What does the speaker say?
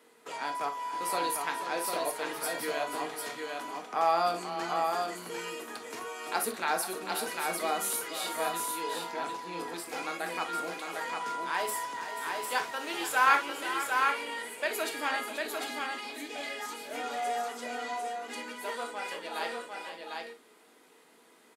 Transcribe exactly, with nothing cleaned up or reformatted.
Einfach, das soll jetzt kein allzu aufwendiges Video werden. Ähm, ähm, also klar, es wird nicht so klar was. Ich werde die und werde die ein bisschen aneinander cutten und aneinander cutten und Eis. Ja, dann will ich sagen, dann will ich sagen, wenn es euch gefallen hat, wenn es euch gefallen hat, übrigens, äh, äh, äh, wenn ihr Like, wenn ihr Like.